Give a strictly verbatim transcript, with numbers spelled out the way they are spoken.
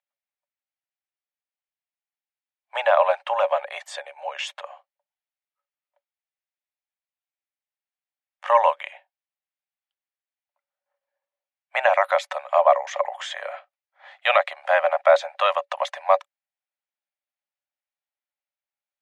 Minä olen tulevan itseni muisto. Prologi. Minä rakastan avaruusaluksia. Jonakin päivänä pääsen toivottavasti mat...